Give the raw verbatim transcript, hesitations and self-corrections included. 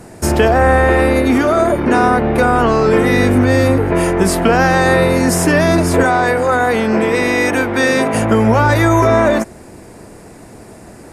Stay, you're not gonna leave me. This place is right where you need to be. And why you